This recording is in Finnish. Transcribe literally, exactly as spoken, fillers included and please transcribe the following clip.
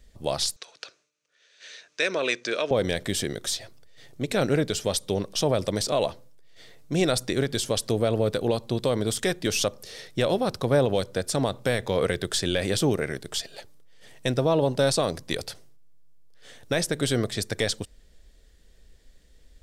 vastuuta. Teemaan liittyy avoimia kysymyksiä. Mikä on yritysvastuun soveltamisala? Mihin asti yritysvastuuvelvoite ulottuu toimitusketjussa ja ovatko velvoitteet samat P K-yrityksille ja suuryrityksille? Entä valvonta ja sanktiot? Näistä kysymyksistä keskustellaan.